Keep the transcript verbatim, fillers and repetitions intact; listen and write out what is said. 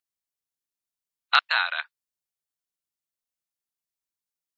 A tara.